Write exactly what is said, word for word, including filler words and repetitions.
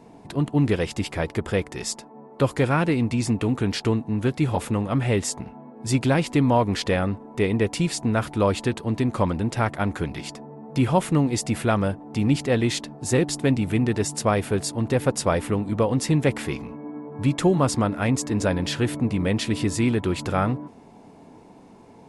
und Ungerechtigkeit geprägt ist. Doch gerade in diesen dunklen Stunden wird die Hoffnung am hellsten. Sie gleicht dem Morgenstern, der in der tiefsten Nacht leuchtet und den kommenden Tag ankündigt. Die Hoffnung ist die Flamme, die nicht erlischt, selbst wenn die Winde des Zweifels und der Verzweiflung über uns hinwegfegen. Wie Thomas Mann einst in seinen Schriften die menschliche Seele durchdrang,